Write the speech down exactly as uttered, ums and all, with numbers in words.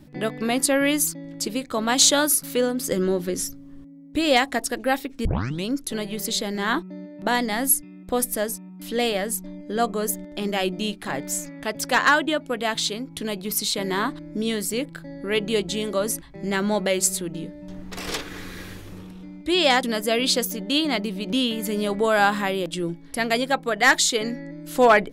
documentaries, T V commercials, films and movies. Pia katika graphic designing tunajihusisha na banners, posters, flyers, logos and I D cards. Katika audio production tunajihusisha na music, radio jingles na mobile studio. Pia tunazalisha C D na D V D zenye ubora wa hali ya juu. Tanganyika Production, forward